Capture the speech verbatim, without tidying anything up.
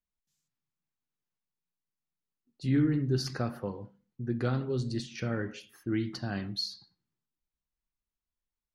During the scuffle, the gun was discharged three times.